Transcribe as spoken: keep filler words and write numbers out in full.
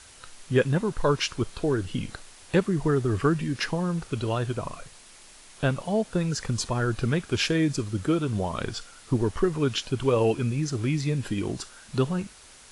yet never parched with torrid heat. Everywhere their verdure charmed the delighted eye. And all things conspired to make the shades of the good and wise, who were privileged to dwell in these Elysian fields, delight